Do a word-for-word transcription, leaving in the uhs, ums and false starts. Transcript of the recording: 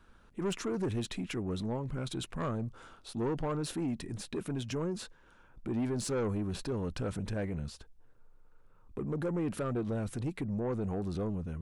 It was true that his teacher was long past his prime, slow upon his feet, and stiff in his joints, but even so he was still a tough antagonist. But Montgomery had found at last that he could more than hold his own with him.